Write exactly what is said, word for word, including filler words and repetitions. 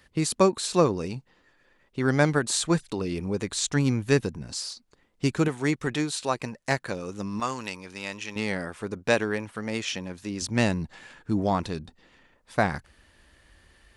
He spoke slowly. He remembered swiftly and with extreme vividness. He could have reproduced like an echo the moaning of the engineer for the better information of these men who wanted fact.